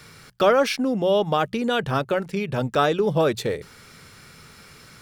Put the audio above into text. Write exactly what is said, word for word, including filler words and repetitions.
કળશનું મોં માટીના ઢાંકણથી ઢંકાયેલું હોય છે.